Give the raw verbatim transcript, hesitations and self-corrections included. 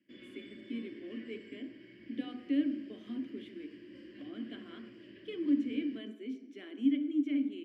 صحت کی رپورٹ دیکھ کر ڈاکٹر بہت خوش ہوئے اور کہا کہ مجھے ورزش جاری رکھنی چاہیے۔